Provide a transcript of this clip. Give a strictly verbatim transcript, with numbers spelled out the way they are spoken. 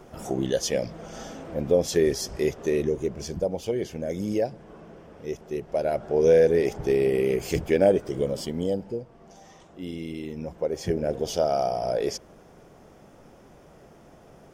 jubilación. Entonces, este, lo que presentamos hoy es una guía este, para poder este, gestionar este conocimiento y nos parece una cosa... Es